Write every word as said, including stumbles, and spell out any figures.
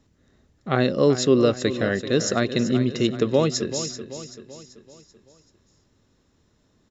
I also love the characters I can imitate the voices.